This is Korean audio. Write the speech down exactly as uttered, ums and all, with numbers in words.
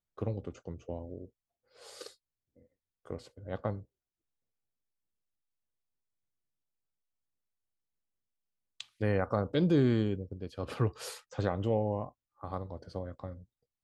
그런 것도 조금 좋아하고, 네, 그렇습니다. 약간, 네, 약간 밴드는 근데 제가 별로 사실 안 좋아하는 것 같아서 약간